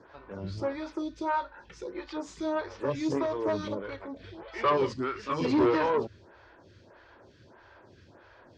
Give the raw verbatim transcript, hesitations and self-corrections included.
So you're so tired. So you just so, so you so tired of picking. Sounds good. Sounds good.